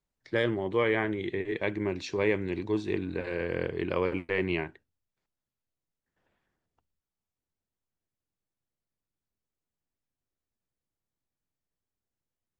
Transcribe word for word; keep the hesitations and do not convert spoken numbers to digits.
تلاقي الموضوع يعني أجمل شوية من الجزء ال- الأولاني يعني.